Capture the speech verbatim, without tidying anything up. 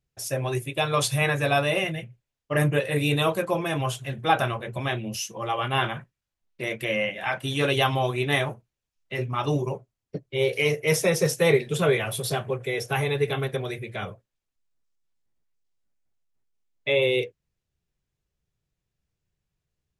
se modifican los genes del A D N. Por ejemplo, el guineo que comemos, el plátano que comemos o la banana, que, que aquí yo le llamo guineo, el maduro, eh, e- ese es estéril, ¿tú sabías? O sea, porque está genéticamente modificado. Eh,